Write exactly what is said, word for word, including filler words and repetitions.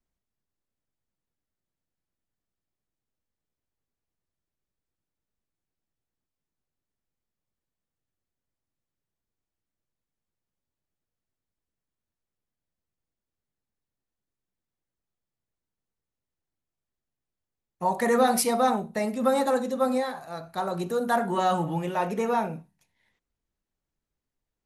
Oke deh bang, siap bang. Thank you bang ya kalau gitu bang ya. Eh, kalau gitu ntar gua hubungin lagi deh bang.